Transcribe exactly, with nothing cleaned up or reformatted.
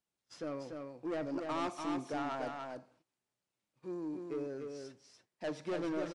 So we have an awesome God who is has given us